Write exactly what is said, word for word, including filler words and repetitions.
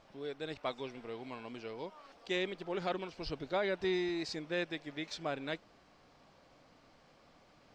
που δεν έχει παγκόσμιο προηγούμενο νομίζω εγώ. Και είμαι και πολύ χαρούμενος προσωπικά γιατί συνδέεται και η διοίκηση Μαρινάκη